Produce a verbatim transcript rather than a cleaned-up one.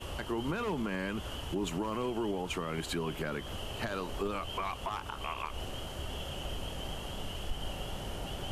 Sacramento man was run over while trying to steal a cat. cat